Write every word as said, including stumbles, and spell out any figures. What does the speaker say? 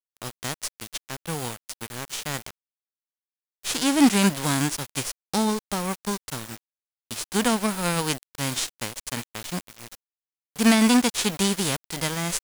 of that speech afterwards with her shadow. She even dreamed once of this all-powerful Tom. He stood over her with clenched fists and flashing eyes, demanding that she divvy up to the last